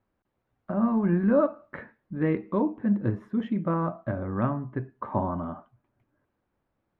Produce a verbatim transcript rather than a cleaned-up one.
Oh look! They opened a sushi bar around the corner.